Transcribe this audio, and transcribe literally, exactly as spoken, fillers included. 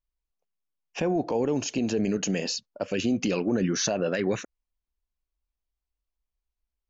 Feu-ho coure uns quinze minuts més, afegint-hi alguna llossada d'aigua freda.